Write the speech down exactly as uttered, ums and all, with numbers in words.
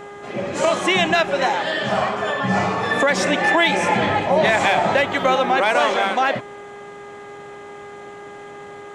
Don't see enough of that. Freshly creased. Yeah. Thank you, brother. My right pleasure. On, my